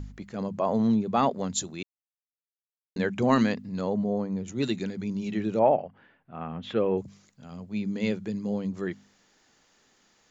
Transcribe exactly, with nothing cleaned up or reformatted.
become about only about once a week. They're dormant, no mowing is really going to be needed at all. Uh, so uh, we may have been mowing very